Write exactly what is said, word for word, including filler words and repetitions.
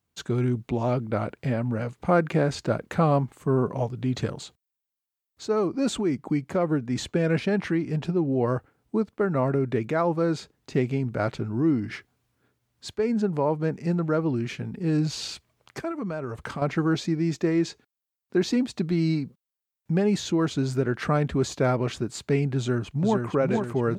Let's go to blog dot amrev podcast dot com for all the details. So this week we covered the Spanish entry into the war with Bernardo de Galvez taking Baton Rouge. Spain's involvement in the revolution is kind of a matter of controversy these days. There seems to be many sources that are trying to establish that Spain deserves more deserves credit more, for